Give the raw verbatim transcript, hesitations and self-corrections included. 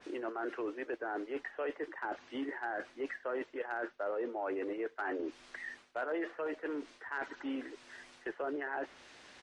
اینو من توضیح بدم. یک سایت تبدیل هست، یک سایتی هست برای معاینه فنی. برای سایت تبدیل کسانی هست